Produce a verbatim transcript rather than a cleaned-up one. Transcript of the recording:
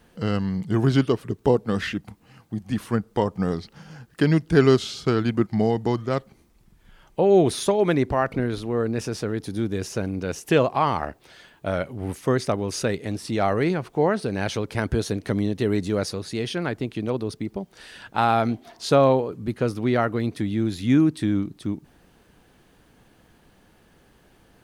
um, the result of the partnership with different partners. Can you tell us a little bit more about that? Oh, so many partners were necessary to do this, and uh, still are. Uh, first, I will say N C R A, of course, the National Campus and Community Radio Association. I think you know those people. Um, so, because we are going to use you to to